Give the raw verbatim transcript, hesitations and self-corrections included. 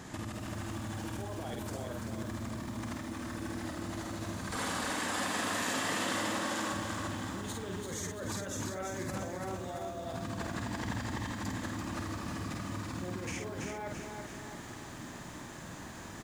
four by four. I'm just going to do a short test drive around the